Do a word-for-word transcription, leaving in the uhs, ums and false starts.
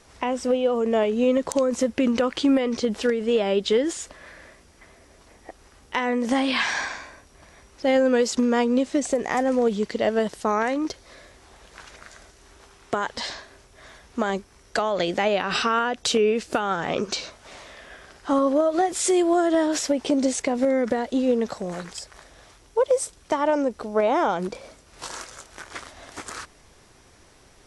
As we all know, unicorns have been documented through the ages, and they, they're the most magnificent animal you could ever find. But, my golly, they are hard to find. Oh, well, let's see what else we can discover about unicorns. What is that on the ground?